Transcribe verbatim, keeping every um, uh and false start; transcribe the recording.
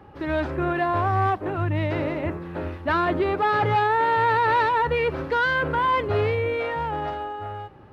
Nuestros corazones la llevaré.